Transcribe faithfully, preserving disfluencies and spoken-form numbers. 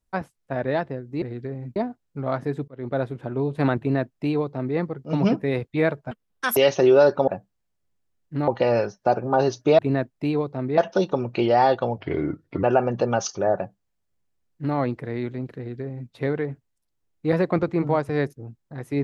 las tareas del día, del día, lo hace súper bien para su salud, se mantiene activo también porque como que Ujú. te despierta, Sí, esa ayuda de como, como no, que estar más mantiene activo también, despierto y como que ya, como que tener la mente más clara. no, increíble, increíble, chévere. ¿Y hace cuánto tiempo Ujú. haces eso? Así